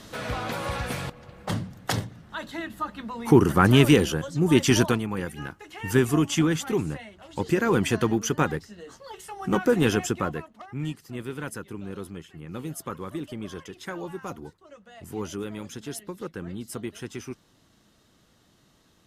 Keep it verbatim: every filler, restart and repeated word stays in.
Kurwa, nie wierzę. Mówię ci, że to nie moja wina. Wywróciłeś trumnę. Opierałem się, to był przypadek. No pewnie, że przypadek. Nikt nie wywraca trumny rozmyślnie. No więc spadła, wielkie mi rzeczy. Ciało wypadło. Włożyłem ją przecież z powrotem. Nic sobie przecież już...